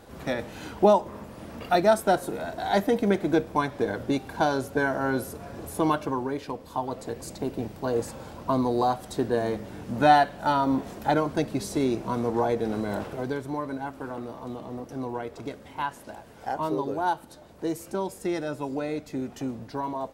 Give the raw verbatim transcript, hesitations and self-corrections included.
Okay. Well, I guess that's, I think you make a good point there, because there is so much of a racial politics taking place on the left today that um, I don't think you see on the right in America. Or there's more of an effort on the, on the, on the, in the right to get past that. Absolutely. On the left, they still see it as a way to, to drum up